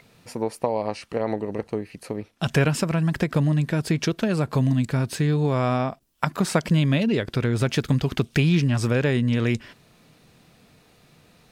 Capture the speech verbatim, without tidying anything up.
sa dostala až priamo k Robertovi Ficovi. A teraz sa vráťme k tej komunikácii. Čo to je za komunikáciu a ako sa k nej médiá, ktoré ju začiatkom tohto týždňa zverejnili,